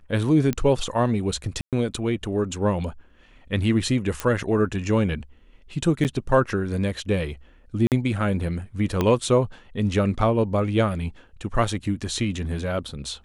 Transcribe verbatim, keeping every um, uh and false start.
As Louis the twelfth's army was continuing its way towards Rome, and he received a fresh order to join it, he took his departure the next day, leaving behind him Vitellozzo and Gianpaolo Baliani to prosecute the siege in his absence.